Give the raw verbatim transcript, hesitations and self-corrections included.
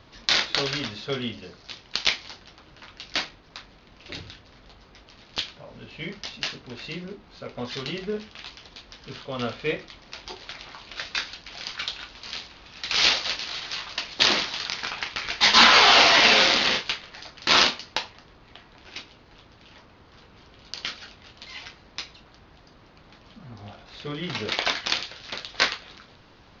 solide, solide. Par-dessus, si c'est possible, ça consolide tout ce qu'on a fait. Voilà, solide.